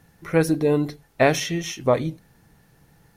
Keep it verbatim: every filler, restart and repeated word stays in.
President Ashish Vaidya